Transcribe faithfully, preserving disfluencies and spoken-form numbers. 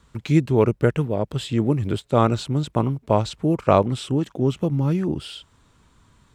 ترکی دورٕ پیٹھٕ واپس یِوُن ہندوستانس منز پنن پاسپورٹ راونہٕ سۭتۍ گوس بہٕ مایوس۔